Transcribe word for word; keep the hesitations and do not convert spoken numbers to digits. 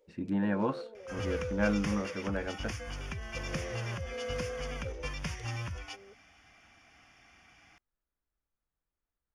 Si tiene voz, porque al final uno se pone a cantar.